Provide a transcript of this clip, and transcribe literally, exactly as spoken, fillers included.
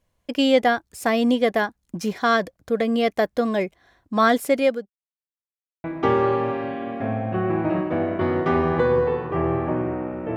രാജകീയത, സൈനികത, ജിഹാദ് തുടങ്ങിയ തത്ത്വങ്ങൾ മാത്സര്യബുദ്ധിയോടെ